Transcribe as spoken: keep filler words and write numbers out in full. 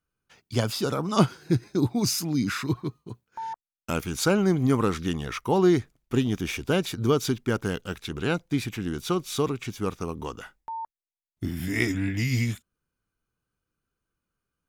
Я все равно услышу. Официальным днем рождения школы принято считать двадцать пятое октября тысяча девятьсот сорок четвёртого года. Великий